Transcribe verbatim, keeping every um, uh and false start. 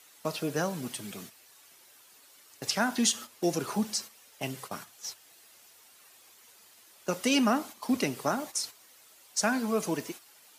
wat we wel moeten doen. Het gaat dus over goed en kwaad. Dat thema, goed en kwaad, zagen we voor het